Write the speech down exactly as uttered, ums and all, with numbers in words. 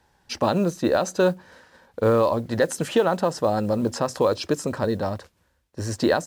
Spannend ist die erste, äh, die letzten vier Landtagswahlen waren mit Zastrow als Spitzenkandidat. Das ist die erste